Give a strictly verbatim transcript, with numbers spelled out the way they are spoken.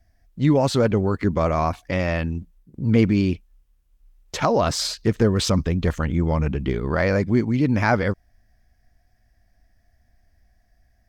you also had to work your butt off and maybe tell us if there was something different you wanted to do, right? Like we, we didn't have every